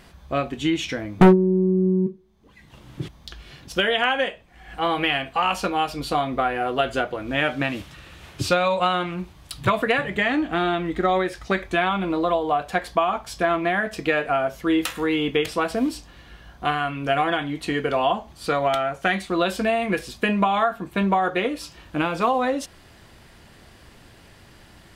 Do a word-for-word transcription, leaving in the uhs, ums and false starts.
of the G string. So there you have it. Oh man, awesome, awesome song by uh, Led Zeppelin. They have many. So um, don't forget, again, um, you could always click down in the little uh, text box down there to get uh, three free bass lessons um, that aren't on YouTube at all. So uh, thanks for listening. This is Finbar from Finbar Bass, and as always,